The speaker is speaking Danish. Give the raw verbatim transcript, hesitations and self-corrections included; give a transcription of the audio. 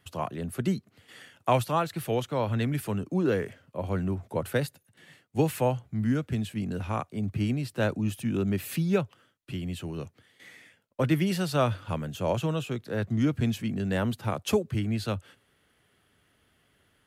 Australien, fordi australske forskere har nemlig fundet ud af, og hold nu godt fast, hvorfor myrepindsvinet har en penis, der er udstyret med fire penishoveder. Og det viser sig, har man så også undersøgt, at myrepindsvinet nærmest har to peniser,